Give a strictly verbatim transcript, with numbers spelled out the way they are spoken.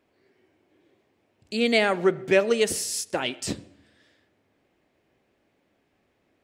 in our rebellious state,